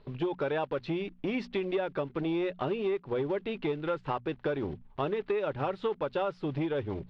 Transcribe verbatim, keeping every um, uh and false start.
કબજો કર્યા પછી ઈસ્ટ ઇન્ડિયા કંપનીએ અહીં એક વહીવટી કેન્દ્ર સ્થાપિત કર્યું અને તે અઢારસો પચાસ સુધી રહ્યું.